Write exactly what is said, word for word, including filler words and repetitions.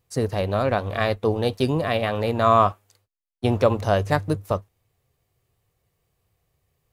Sư thầy nói rằng ai tu nấy chứng, ai ăn nấy no. Nhưng trong thời khắc Đức Phật